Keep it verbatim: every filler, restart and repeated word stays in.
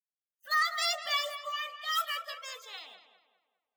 Fluffy Baseboard Yoga Division!